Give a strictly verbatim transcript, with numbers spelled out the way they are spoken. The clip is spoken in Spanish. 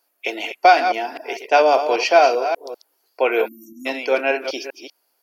En España estaba apoyado por el movimiento anarquista.